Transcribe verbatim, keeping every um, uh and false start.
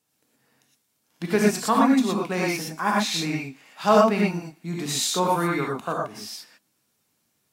Because it's coming to a place and actually helping you discover your purpose.